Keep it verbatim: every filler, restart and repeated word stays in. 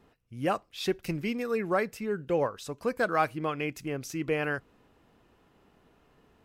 Yep, shipped conveniently right to your door. So click that Rocky Mountain A T V M C banner.